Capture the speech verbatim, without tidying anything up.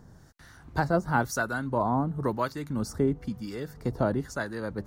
پس از حرف زدن با آن، ربات یک نسخه پی دی اف که تاریخ زده و به